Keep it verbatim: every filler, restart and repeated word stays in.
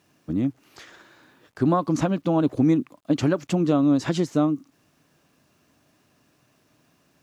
그만큼 삼 일 동안의 고민, 아니 전략부총장은 사실상